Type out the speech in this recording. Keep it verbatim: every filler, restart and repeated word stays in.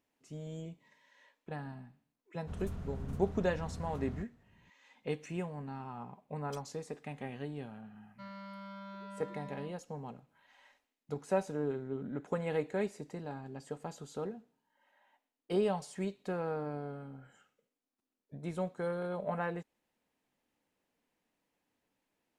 plein, plein de trucs, bon, beaucoup d'agencements au début. Et puis on a, on a lancé cette quincaillerie, euh, cette quincaillerie à ce moment-là. Donc ça, c'est le, le, le premier écueil, c'était la, la surface au sol. Et ensuite, euh, disons qu'on a laissé